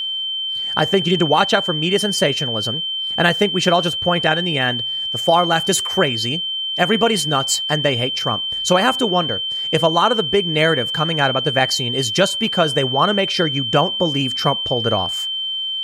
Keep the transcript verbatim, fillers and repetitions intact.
I think you need to watch out for media sensationalism. And I think we should all just point out in the end, the far left is crazy. Everybody's nuts and they hate Trump. So I have to wonder if a lot of the big narrative coming out about the vaccine is just because they want to make sure you don't believe Trump pulled it off.